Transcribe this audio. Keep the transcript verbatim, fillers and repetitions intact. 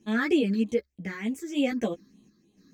ആടി എണീറ്റ് ഡാൻസ് ചെയ്യാൻ തോന്നും.